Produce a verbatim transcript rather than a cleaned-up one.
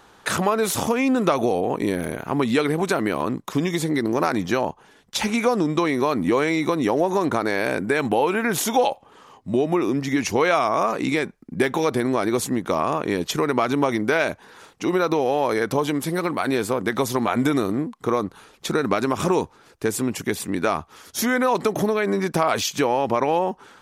가만히 서 있는다고 예, 한번 이야기를 해보자면 근육이 생기는 건 아니죠. 책이건 운동이건 여행이건 영화건 간에 내 머리를 쓰고 몸을 움직여줘야 이게 내 거가 되는 거 아니겠습니까? 예, 칠월의 마지막인데 조금이라도 예, 더 좀 생각을 많이 해서 내 것으로 만드는 그런 칠월의 마지막 하루 됐으면 좋겠습니다. 수요일에 어떤 코너가 있는지 다 아시죠? 바로